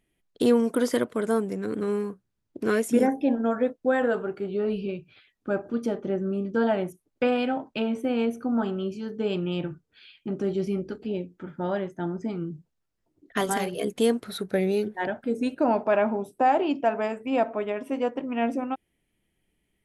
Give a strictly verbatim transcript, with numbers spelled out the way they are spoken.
¿Y un crucero por dónde? No, no, no decía. Vieras que no recuerdo porque yo dije, pues pucha, tres mil dólares, pero ese es como a inicios de enero. Entonces yo siento que, por favor, estamos en mayo. Alzaría el tiempo, súper bien. Claro que sí, como para ajustar y tal vez de apoyarse ya terminarse uno.